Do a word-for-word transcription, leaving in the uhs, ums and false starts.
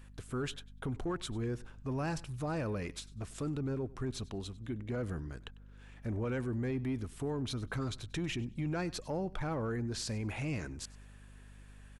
The first comports with, the last violates the fundamental principles of good government, and whatever may be the forms of the Constitution unites all power in the same hands.